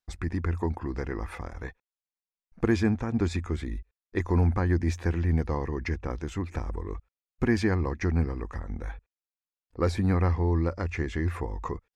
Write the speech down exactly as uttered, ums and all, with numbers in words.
ospiti per concludere l'affare, presentandosi così e con un paio di sterline d'oro gettate sul tavolo, prese alloggio nella locanda. La signora Hall accese il fuoco